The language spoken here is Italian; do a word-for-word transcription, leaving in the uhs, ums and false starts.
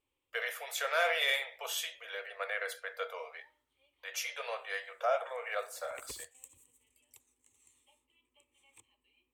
Per i funzionari è impossibile rimanere spettatori. Decidono di aiutarlo a rialzarsi.